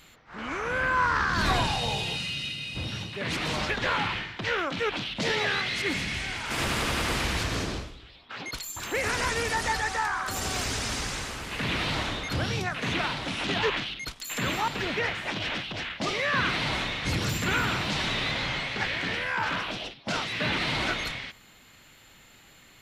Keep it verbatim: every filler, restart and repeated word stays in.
There you Let me have a shot. You're watching this.